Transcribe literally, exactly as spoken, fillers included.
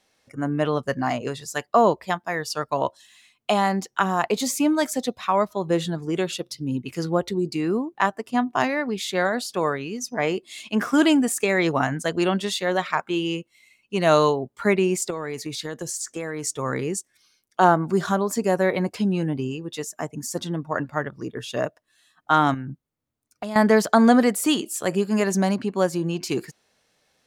in the middle of the night. It was just like, oh, campfire circle. And uh, it just seemed like such a powerful vision of leadership to me, because what do we do at the campfire? We share our stories, right? Including the scary ones. Like, we don't just share the happy, you know, pretty stories. We share the scary stories. Um, we huddle together in a community, which is, I think, such an important part of leadership. Um, and there's unlimited seats. Like, you can get as many people as you need to. 'Cause